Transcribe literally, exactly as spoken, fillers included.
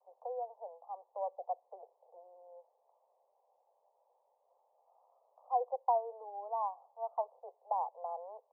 แต่ก็ยังเห็นทำตัวปกติดีใครจะไปรู้ล่ะว่าเขาคิดแบบนั้น